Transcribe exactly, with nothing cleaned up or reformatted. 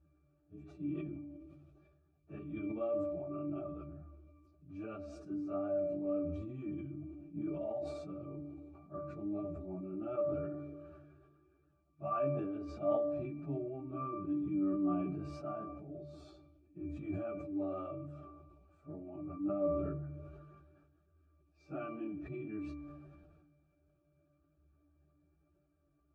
to you, that you love one another. Just as I have loved you, you also are to love one another. By this, all people will know that you are my disciples, if you have love for one another. Simon Peter